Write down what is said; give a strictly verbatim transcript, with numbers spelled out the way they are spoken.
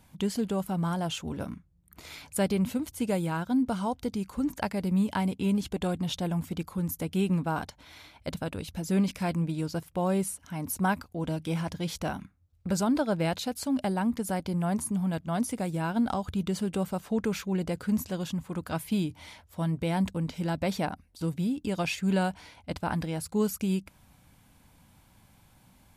Düsseldorfer Malerschule. Seit den fünfziger Jahren behauptet die Kunstakademie eine ähnlich bedeutende Stellung für die Kunst der Gegenwart, etwa durch Persönlichkeiten wie Joseph Beuys, Heinz Mack oder Gerhard Richter. Besondere Wertschätzung erlangte seit den neunzehnhundertneunziger Jahren auch die Düsseldorfer Fotoschule der künstlerischen Fotografie von Bernd und Hilla Becher sowie ihrer Schüler, etwa Andreas Gursky,